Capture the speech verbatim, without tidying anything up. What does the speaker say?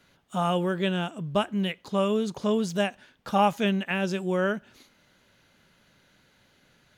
Uh, we're going to button it closed, close that coffin as it were.